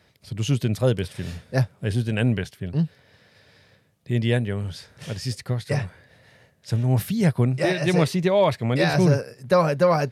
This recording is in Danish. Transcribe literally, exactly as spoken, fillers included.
Så du synes, det er den tredje bedste film? Ja. Og jeg synes, det er den anden bedste film. Mm. Det er Indiana Jones og Det sidste korstog. Ja. Som nummer fire kun. Ja, det, altså, det må jeg sige, det overrasker mig. Ja, altså, der, var, der, var,